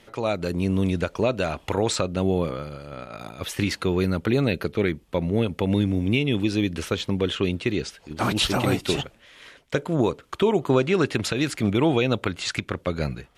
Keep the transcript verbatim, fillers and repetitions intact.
Доклада, не, ну не доклада, а опроса одного австрийского военнопленного, который, по моему, по моему мнению, вызовет достаточно большой интерес. Давайте, давайте. Тоже. Так вот, кто руководил этим советским бюро военно-политической пропаганды?